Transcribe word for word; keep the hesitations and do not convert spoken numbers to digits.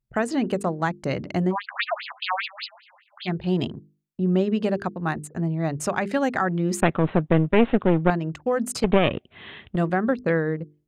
president gets elected and then campaigning. You maybe get a couple months and then you're in. So I feel like our news cycles have been basically running towards today, November third,